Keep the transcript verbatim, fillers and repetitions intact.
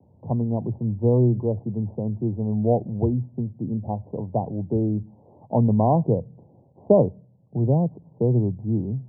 coming up with some very aggressive incentives and what we think the impacts of that will be on the market. So, without further ado,